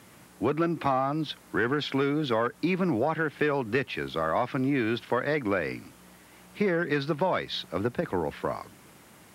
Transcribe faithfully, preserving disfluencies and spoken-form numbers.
Woodland ponds, river sloughs, or even water-filled ditches are often used for egg laying. Here is the voice of the pickerel frog.